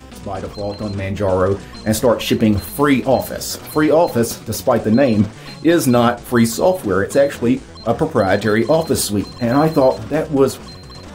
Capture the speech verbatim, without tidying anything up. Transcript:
by default on Manjaro and start shipping FreeOffice. FreeOffice, despite the name, is not free software. It's actually a proprietary office suite. And I thought that was